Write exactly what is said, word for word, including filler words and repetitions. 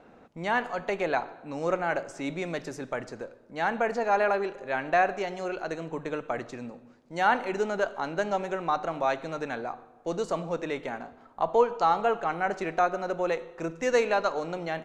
ഞാൻ ഒറ്റയ്ക്കല്ല Nooranad C B M H എസിൽ പഠിച്ചത്. ഞാൻ പഠിച്ച കാലയളവിൽ രണ്ടായിരത്തി അഞ്ഞൂറിൽ അധികം കുട്ടികൾ പഠിച്ചിരുന്നു. ഞാൻ എഴുതുന്നത് അന്തംഗമികൾ മാത്രം വായിക്കുന്നതിനല്ല, പൊതുസമൂഹത്തിലേക്കാണ്. അപ്പോൾ താങ്കൾ കണ്ണടച്ചിരുട്ടാക്കുന്നത് പോലെ കൃത്യതയില്ലാത്ത ഒന്നും ഞാൻ